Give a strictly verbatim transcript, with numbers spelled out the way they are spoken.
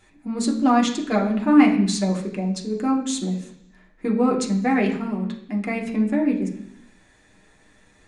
and was obliged to go and hire himself again to the goldsmith, who worked him very hard and gave him very little.